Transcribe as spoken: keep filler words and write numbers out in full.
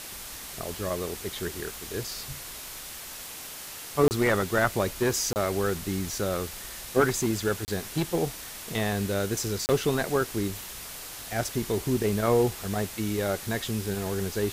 I'll draw a little picture here for this. Suppose we have a graph like this uh, where these uh, vertices represent people, and uh, this is a social network. We've asked people who they know or might be uh, connections in an organization